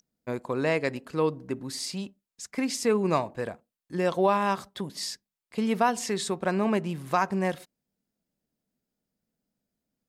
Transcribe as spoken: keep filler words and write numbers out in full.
eh, collega di Claude Debussy, scrisse un'opera, Le Roi Artus, che gli valse il soprannome di Wagner